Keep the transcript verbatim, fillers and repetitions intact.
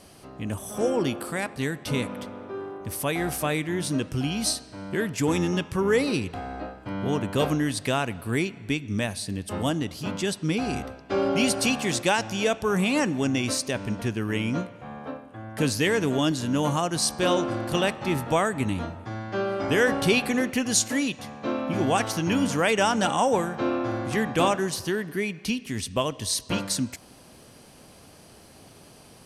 And holy crap, they're ticked. The firefighters and the police, they're joining the parade. Oh, the governor's got a great big mess, and it's one that he just made. These teachers got the upper hand when they step into the ring, because they're the ones that know how to spell collective bargaining. They're taking her to the street. You can watch the news right on the hour. Your daughter's third grade teacher's about to speak some